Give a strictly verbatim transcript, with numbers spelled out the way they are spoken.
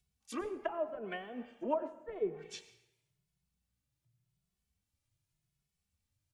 three thousand men were saved.